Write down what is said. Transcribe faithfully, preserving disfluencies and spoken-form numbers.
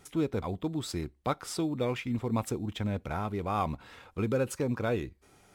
Cestujete autobusy, pak jsou další informace určené právě vám. V Libereckém kraji